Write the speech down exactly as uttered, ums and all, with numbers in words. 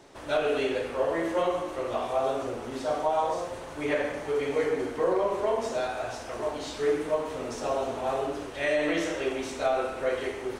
notably the Corroboree front from the Highlands of New South Wales. We have, we've been working with Burrawong fronts, a, a rocky stream front from the Southern Highlands, and recently we started a project with